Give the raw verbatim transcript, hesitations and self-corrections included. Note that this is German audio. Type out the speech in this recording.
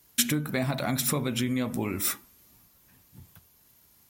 Stück Wer hat Angst vor Virginia Woolf?